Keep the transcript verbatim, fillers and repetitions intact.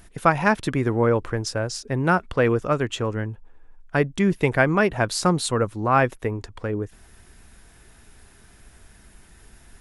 If I have to be the royal princess and not play with other children, I do think I might have some sort of live thing to play with.